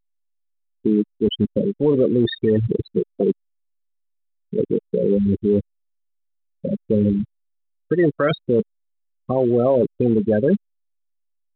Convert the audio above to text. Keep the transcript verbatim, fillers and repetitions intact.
to push themselves a little bit loose here. Let's get close. Let this go in here. But um, pretty impressed with how well it came together.